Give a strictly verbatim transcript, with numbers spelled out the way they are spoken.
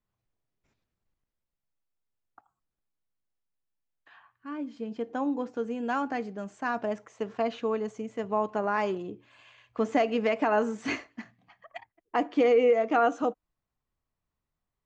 Ai, gente, é tão gostosinho, dá vontade de dançar, parece que você fecha o olho assim, você volta lá e consegue ver aquelas, aquele, aquelas roupas.